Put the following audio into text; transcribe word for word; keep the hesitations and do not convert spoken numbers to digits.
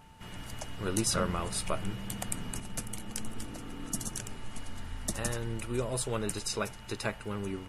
release our mouse button. And we also want to detect, detect when we